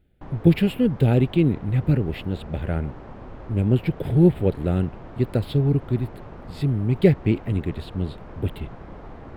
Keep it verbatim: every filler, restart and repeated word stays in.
بہٕ چھُس نہٕ دارِ کِنۍ نٮ۪بر وُچھنس بہران، مےٚ منز چھُ خوف وۅتلان یہِ تصوُر کٔرِتھ زِ مےٚ کیاہ پییہِ انہِ گٔٹِس منز بُتھِ۔